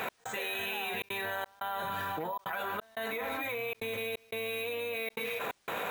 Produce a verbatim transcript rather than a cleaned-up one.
سيدنا محمد